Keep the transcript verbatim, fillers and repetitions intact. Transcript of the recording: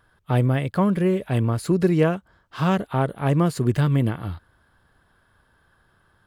ᱟᱭᱢᱟ ᱮᱠᱟᱩᱱᱴ ᱨᱮ ᱟᱭᱢᱟ ᱥᱩᱫ ᱨᱮᱭᱟᱜ ᱦᱟᱨ ᱟᱨ ᱟᱭᱢᱟ ᱥᱩᱵᱤᱫᱷ ᱢᱮᱱᱟᱜᱼᱟ ᱾